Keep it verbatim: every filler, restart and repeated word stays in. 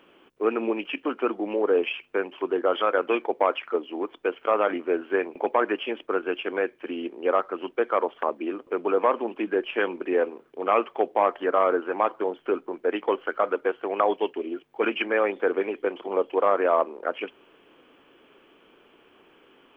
În municipiul Târgu Mureș, pentru degajarea doi copaci căzuți, pe strada Livezeni, un copac de cincisprezece metri era căzut pe carosabil. Pe bulevardul întâi decembrie, un alt copac era rezemat pe un stâlp, în pericol să cadă peste un autoturism. Colegii mei au intervenit pentru înlăturarea acestui